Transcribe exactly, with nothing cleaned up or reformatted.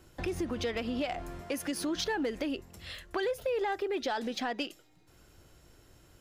से गुजर रही है। इसकी सूचना मिलते ही पुलिस ने इलाके में जाल बिछा दी।